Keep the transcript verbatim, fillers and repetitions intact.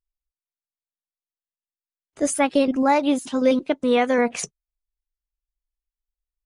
The second leg is to link up the other expression.